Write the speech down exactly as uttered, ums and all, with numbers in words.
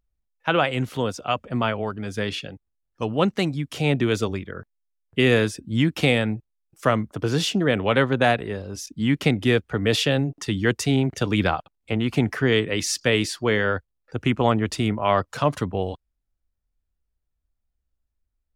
how do I influence up in my organization? But one thing you can do as a leader is you can, from the position you're in, whatever that is, you can give permission to your team to lead up. And you can create a space where the people on your team are comfortable